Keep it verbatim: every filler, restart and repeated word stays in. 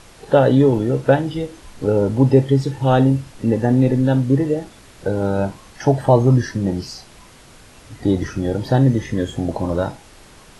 daha iyi oluyor. Bence e, bu depresif halin nedenlerinden biri de e, çok fazla düşünmemiz diye düşünüyorum. Sen ne düşünüyorsun bu konuda?